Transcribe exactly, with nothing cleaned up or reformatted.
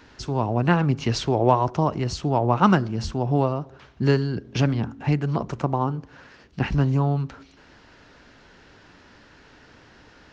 يسوع ونعمة يسوع وعطاء يسوع وعمل يسوع هو للجميع. هيدي النقطة طبعا نحن اليوم